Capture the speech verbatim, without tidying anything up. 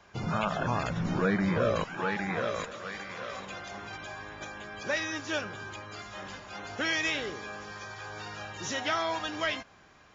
Hot Radio, Radio, Radio. Ladies and gentlemen, here it is. He said, y'all been waiting.